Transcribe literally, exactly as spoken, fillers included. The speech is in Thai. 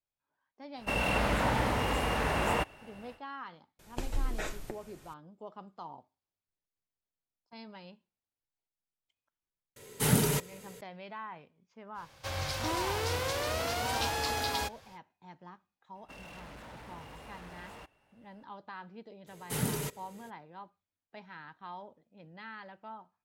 ถ้าอย่างงั้นน่ะ ถึงไม่กล้าเนี่ย ถ้าไม่กล้าเนี่ย คือกลัวผิดหวัง กลัวคำตอบ ใช่ไหม? ยังทำใจไม่ได้ ใช่เปล่า? ถ้า เขาแอบ แอบรัก เขา อ่า ไปก่อนแล้วกันนะ งั้นเอาตามที่ตัวเองสบายใจ พร้อมเมื่อไหร่ก็ไปหาเขา เห็นหน้าแล้วก็